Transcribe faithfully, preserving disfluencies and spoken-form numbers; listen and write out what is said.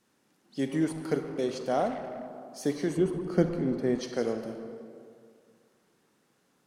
yedi yüz kırk beşten sekiz yüz kırk üniteye çıkarıldı.